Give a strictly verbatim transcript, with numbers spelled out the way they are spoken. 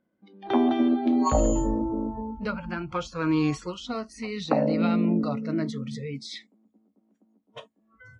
Dobar dan, poštovani slušalci, želi vam Gordana Đurđević.